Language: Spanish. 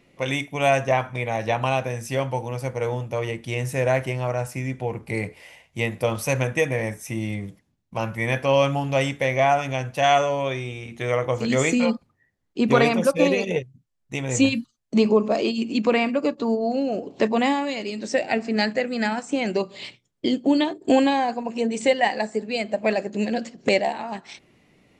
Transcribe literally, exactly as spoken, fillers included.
Película ya, mira, llama la atención porque uno se pregunta, oye, ¿quién será? ¿Quién habrá sido y por qué? Y entonces, ¿me entiendes? Si mantiene todo el mundo ahí pegado, enganchado y toda la cosa. Y Yo he visto, sí, y yo por he visto ejemplo que, series, dime, dime. sí, disculpa, y, y por ejemplo que tú te pones a ver y entonces al final terminaba siendo una, una, como quien dice, la, la sirvienta, pues la que tú menos te esperabas.